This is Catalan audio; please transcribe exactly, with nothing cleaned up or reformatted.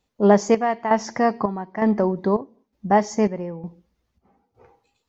La seva tasca com a cantautor va ser breu.